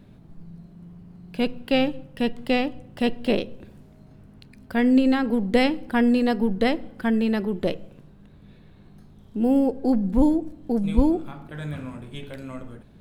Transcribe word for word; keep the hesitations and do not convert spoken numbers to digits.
ಕೆಕ್ಕೆ ಕೆಕ್ಕೆ ಕೆಕ್ಕೆ. ಕಣ್ಣಿನ ಗುಡ್ಡೆ ಕಣ್ಣಿನ ಗುಡ್ಡೆ ಕಣ್ಣಿನ ಗುಡ್ಡೆ. ಮೂ ಉಬ್ಬು ಉಬ್ಬು ನೋಡಿ, ಈ ಕಣ್ಣು ನೋಡಬೇಡಿ.